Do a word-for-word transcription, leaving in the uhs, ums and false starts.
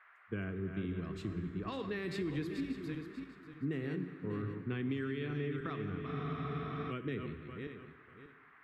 that it would be, well, she wouldn't be old Nan, she would just be Nan, or Nymeria, maybe, probably not, but maybe.